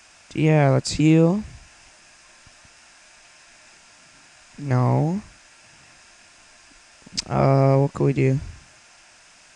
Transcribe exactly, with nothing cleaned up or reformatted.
Yeah, let's heal. No. Uh, what can we do?